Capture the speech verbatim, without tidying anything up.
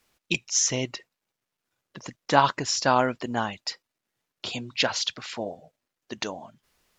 It's said that the darkest hour of the night came just before the dawn.